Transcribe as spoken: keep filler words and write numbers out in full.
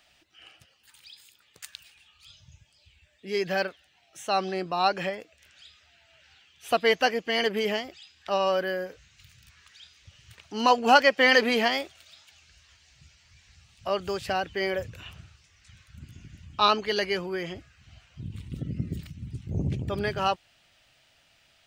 ये इधर सामने बाग है, सपेता के पेड़ भी हैं और महुआ के पेड़ भी हैं और दो चार पेड़ आम के लगे हुए हैं। तुमने कहा